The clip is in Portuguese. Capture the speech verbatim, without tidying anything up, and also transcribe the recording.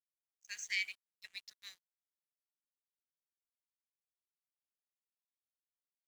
essa série. É muito bom.